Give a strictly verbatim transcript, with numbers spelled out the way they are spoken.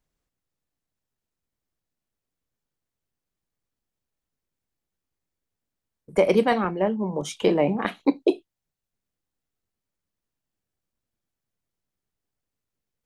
تقريبا عامله لهم مشكله يعني.